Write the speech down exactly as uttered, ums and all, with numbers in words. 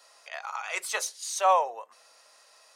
It's just so